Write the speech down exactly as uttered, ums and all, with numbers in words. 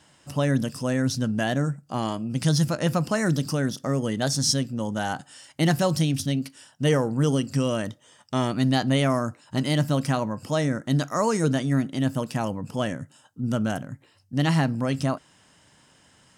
player declares, the better. Um, because if a, if a player declares early, that's a signal that N F L teams think they are really good, um, and that they are an N F L caliber player. And the earlier that you're an N F L caliber player, the better. Then I have breakout